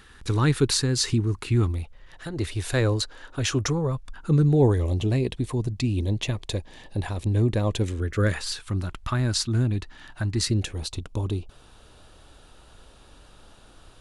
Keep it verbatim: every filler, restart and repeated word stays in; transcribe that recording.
The Lyford says he will cure me, and if he fails, I shall draw up a memorial and lay it before the dean and chapter, and have no doubt of redress from that pious, learned, and disinterested body.